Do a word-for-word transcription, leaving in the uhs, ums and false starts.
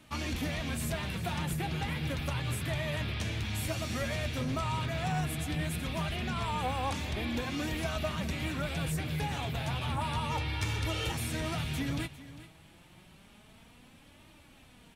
Sacrifice to make the final stand. Celebrate the martyrs, cheers to one and all. In memory of our heroes who fell down the hall. The lesser of two.